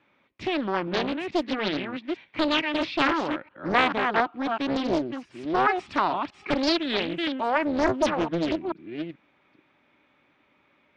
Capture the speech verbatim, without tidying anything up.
Ten more minutes to dreams, connect the shower, level up with the news, sports talk, comedians, or movie reviews.